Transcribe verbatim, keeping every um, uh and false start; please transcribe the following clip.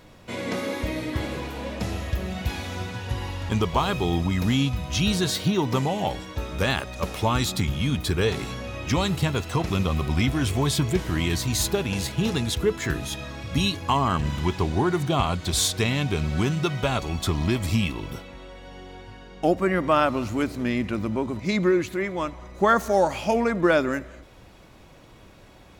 In the Bible, we read, Jesus healed them all. That applies to you today. Join Kenneth Copeland on the Believer's Voice of Victory as he studies healing scriptures. Be armed with the Word of God to stand and win the battle to live healed. Open your Bibles with me to the book of Hebrews three one. Wherefore, holy brethren,